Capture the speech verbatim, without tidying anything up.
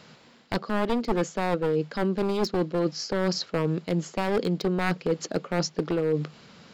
According to the survey, companies will both source from and sell into markets across the globe.